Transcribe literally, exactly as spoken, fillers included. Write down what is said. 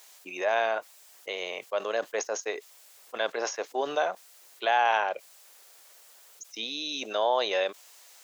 actividad. Eh, cuando una empresa se, una empresa se funda, claro, sí, no, y además